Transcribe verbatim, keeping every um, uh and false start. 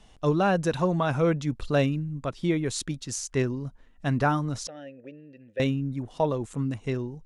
O lads, at home I heard you plain, but here your speech is still, and down the sighing wind in vain you hollo from the hill.